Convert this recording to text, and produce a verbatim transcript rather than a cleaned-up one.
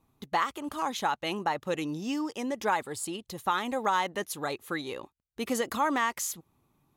back in car shopping by putting you in the driver's seat to find a ride that's right for you. Because at CarMax,